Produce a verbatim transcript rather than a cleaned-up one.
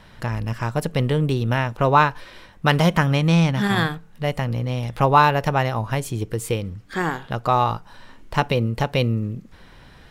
การนะคะก็จะเป็นเรื่องดีมากเพราะว่ามันได้ตังค์แน่ๆนะคะได้ตังค์แน่ๆเพราะว่ารัฐบาลออกให้ สี่สิบเปอร์เซ็นต์ ค่ะแล้วก็ถ้าเป็นถ้าเป็น